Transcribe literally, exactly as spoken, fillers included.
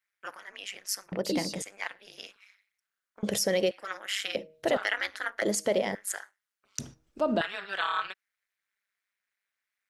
con amici, insomma, potete anche segnarvi con persone che conosci, però è veramente una bella esperienza. Va bene, allora